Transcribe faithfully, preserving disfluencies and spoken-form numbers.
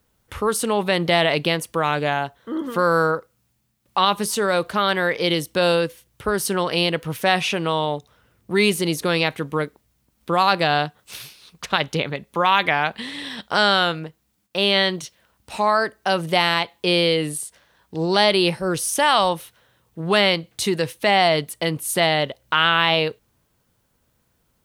personal vendetta against Braga. Mm-hmm. For Officer O'Connor, it is both personal and a professional reason he's going after Bra- Braga. God damn it, Braga. Um, and part of that is Letty herself went to the feds and said, I